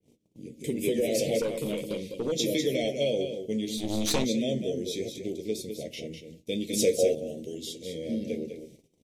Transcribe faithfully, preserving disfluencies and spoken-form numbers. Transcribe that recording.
couldn't figure out how to connect them. But once you figured out, oh, when you're saying the numbers, you have to do it with this inflection, then you can say all the numbers, and they would